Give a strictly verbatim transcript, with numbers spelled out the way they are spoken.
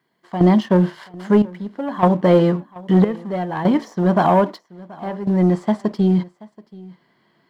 financial free people, how they live their lives without having the necessity